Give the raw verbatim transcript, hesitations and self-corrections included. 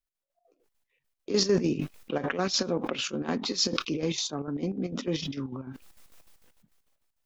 És a dir, la classe del personatge s'adquireix solament mentre es juga.